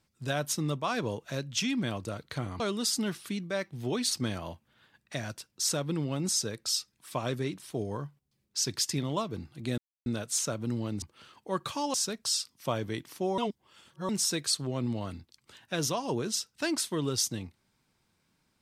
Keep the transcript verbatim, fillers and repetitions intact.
That's in the Bible at gmail dot com. Our listener feedback voicemail at seven one six, five eight four, one six one one. Again, that's seven one six. Or call us six five eight four, one six one one. As always, thanks for listening.